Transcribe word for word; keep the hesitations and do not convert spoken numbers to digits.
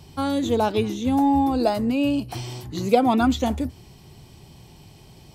la région, l'année. J'ai dit, gars, mon homme, j'étais un peu